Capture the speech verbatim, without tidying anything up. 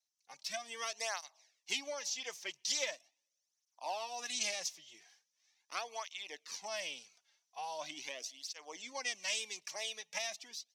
I'm telling you right now, he wants you to forget all that he has for you. I want you to claim all he has for you. You say, well, you want to name and claim it, pastors?